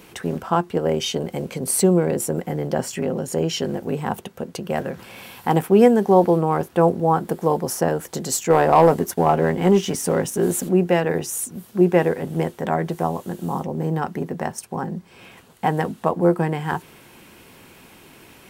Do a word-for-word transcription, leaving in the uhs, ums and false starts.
between population and consumerism and industrialization that we have to put together. And if we in the global north don't want the global south to destroy all of its water and energy sources, we better, we better admit that our development model may not be the best one, and that, but we're going to have